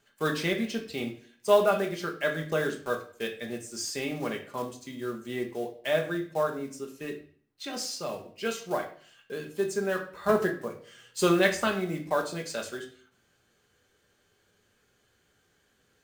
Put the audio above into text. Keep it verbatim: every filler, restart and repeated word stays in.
For a championship team, it's all about making sure every player is perfect fit, and it's the same when it comes to your vehicle. Every part needs to fit just so, just right. It fits in there perfectly. So the next time you need parts and accessories,